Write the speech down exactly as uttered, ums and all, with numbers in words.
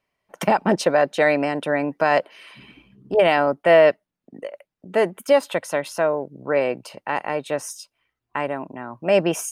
that much about gerrymandering, but you know, the the districts are so rigged. I, I just, I don't know. Maybe